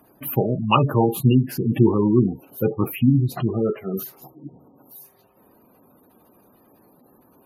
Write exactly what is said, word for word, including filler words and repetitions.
For Michael sneaks into her room, but refuses to hurt her.